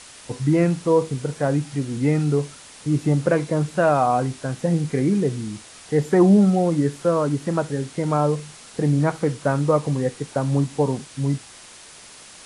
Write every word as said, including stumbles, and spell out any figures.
los vientos, siempre se va distribuyendo y siempre alcanza a distancias increíbles, y ese humo y, eso, y ese material quemado termina afectando a comunidades que están muy por muy